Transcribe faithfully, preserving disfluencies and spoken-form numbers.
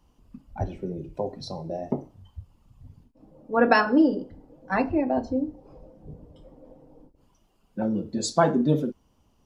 I just really need to focus on that. What about me? I care about you. Now look, despite the different